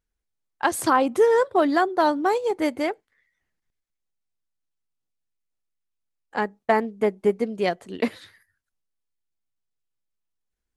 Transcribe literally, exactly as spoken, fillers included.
Aa, saydım. Hollanda, Almanya dedim. Aa, ben de dedim diye hatırlıyorum.